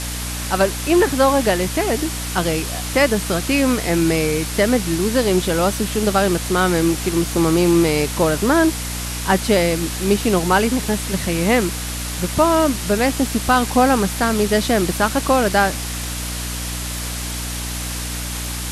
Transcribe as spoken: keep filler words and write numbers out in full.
אבל אם נחזור רגע לטד, הרי טד, הסרטים, הם צמד לוזרים שלא עשו שום דבר עם עצמם, הם כאילו מסוממים כל הזמן, עד שמישהי נורמלית נכנסת לחייהם. ופה באמת מסופר כל המסע מזה שהם בסך הכל, לדעת,